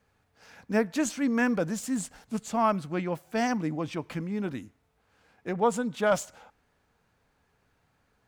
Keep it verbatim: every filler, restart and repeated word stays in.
Now, just remember, this is the times where your family was your community. It wasn't just